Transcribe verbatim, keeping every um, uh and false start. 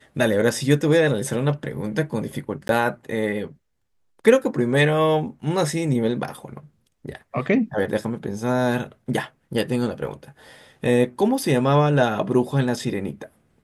Dale, ahora sí yo te voy a realizar una pregunta con dificultad. Eh, creo que primero, uno así nivel bajo, ¿no? Ya. Ok. A ver, déjame pensar. Ya, ya tengo la pregunta. Eh, ¿cómo se llamaba la bruja en la Sirenita?